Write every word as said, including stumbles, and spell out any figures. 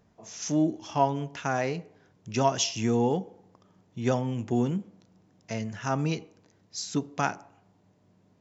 Foo Hong Tatt George Yeo Yong Boon and Hamid Supaat